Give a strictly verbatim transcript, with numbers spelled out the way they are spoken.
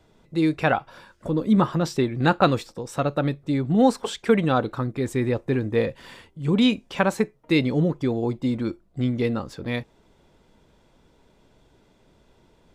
っていうキャラ、この今話している中の人とサラタメっていうもう少し距離のある関係性でやってるんで、よりキャラ設定に重きを置いている人間なんですよね。